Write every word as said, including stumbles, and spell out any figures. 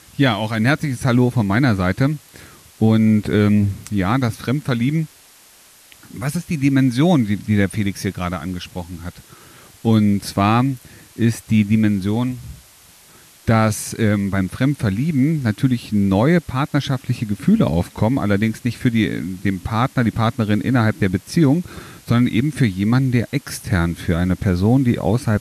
Ja, auch ein herzliches Hallo von meiner Seite. Und ähm, ja, das Fremdverlieben, was ist die Dimension, die, die der Felix hier gerade angesprochen hat? Und zwar ist die Dimension, dass ähm, beim Fremdverlieben natürlich neue partnerschaftliche Gefühle aufkommen, allerdings nicht für die, den Partner, die Partnerin innerhalb der Beziehung, sondern eben für jemanden, der extern, für eine Person, die außerhalb